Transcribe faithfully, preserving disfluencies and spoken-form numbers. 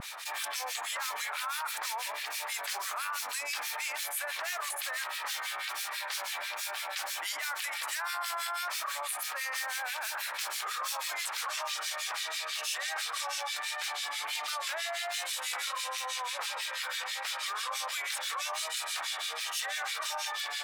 Робить крок, ще крок.